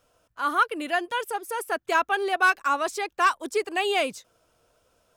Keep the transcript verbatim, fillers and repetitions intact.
अहाँक निरन्तर सबसँ सत्यापन लेबाक आवश्यकता उचित नहि अछि।